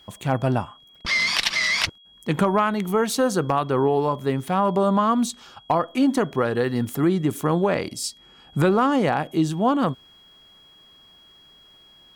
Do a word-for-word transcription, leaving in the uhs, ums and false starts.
of Karbala. The Quranic verses about the role of the infallible Imams are interpreted in three different ways. Velaya is one of